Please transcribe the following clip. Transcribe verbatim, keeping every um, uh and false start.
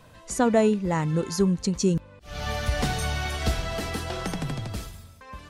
Sau đây là nội dung chương trình.